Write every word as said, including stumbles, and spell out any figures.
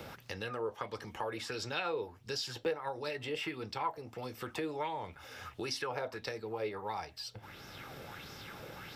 And then the Republican Party says, no, this has been our wedge issue and talking point for too long. We still have to take away your rights.